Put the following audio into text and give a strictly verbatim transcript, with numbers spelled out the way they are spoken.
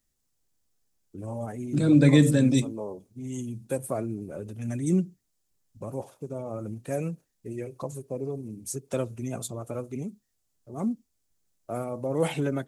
اللي هو ايه جامدة الرقص جدا دي. المسلات دي بترفع الادرينالين. بروح كده لمكان، هي القفز تقريبا ستة آلاف جنيه او سبعة آلاف جنيه. تمام. آه بروح لمكان